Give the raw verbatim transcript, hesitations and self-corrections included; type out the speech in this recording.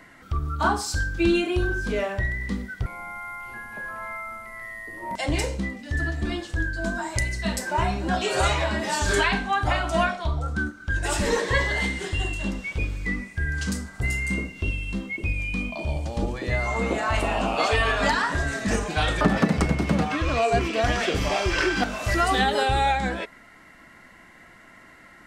Aspirintje. En nu? Je doet het puntje van de tong bij iets verder. Bij, nog iets verder. Zij wordt heel wortel op. Oh ja. Oh ja, ja. Oh ja. Ja? Ik doe nog wel even daar. Sneller.